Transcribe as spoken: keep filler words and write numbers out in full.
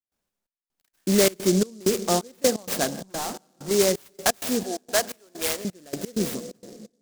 Il a été nommé en référence à Bula, déesse assyro-babylonienne de la guérison.